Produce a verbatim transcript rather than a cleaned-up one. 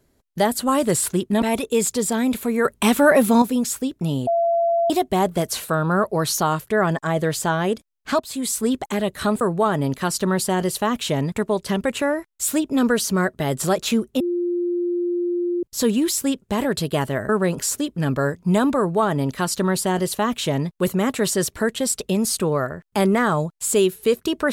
That's why the Sleep Number bed is designed for your ever-evolving sleep needs. Need a bed that's firmer or softer on either side? Helps you sleep at a comfort one in customer satisfaction, comfortable temperature? Sleep Number smart beds let you in so you sleep better together. Rank Sleep Number number one in customer satisfaction with mattresses purchased in-store. And now, save fifty percent